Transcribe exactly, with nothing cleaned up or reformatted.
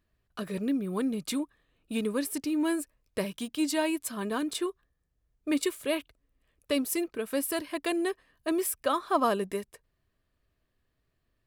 اگر نہٕ میون نیٚچُو یونیورسٹی منٛز تحقیقی جایہ ژھانٛڈان چھُ، مےٚ چھُ پھرٹھ تٔمۍ سٕنٛدۍ پروفیسر ہیکن نہٕ أمس کانٛہہ حوالہٕ دتھ۔